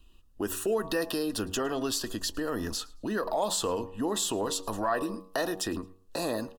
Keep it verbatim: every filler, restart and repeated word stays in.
With four decades of journalistic experience, we are also your source of writing, editing, and